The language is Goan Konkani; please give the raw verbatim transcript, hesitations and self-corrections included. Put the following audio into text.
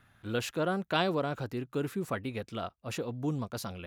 लश्करान कांय वरांखातीर कर्फ्यू फाटीं घेतला अशें अब्बून म्हाका सांगलें.